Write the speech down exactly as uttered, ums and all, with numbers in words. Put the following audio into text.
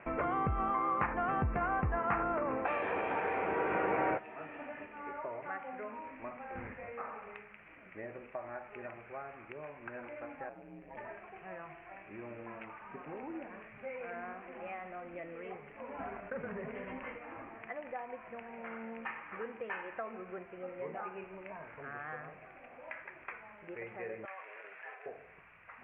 Meron pa nga silang kwaryo, meron pa siya. Ano? Yung sibuya. Ah, ayan, onion ring. Anong gamit nung gunting? Ito, guguntingin nyo. Guntingin mo yan. Ah. Dito sa ito.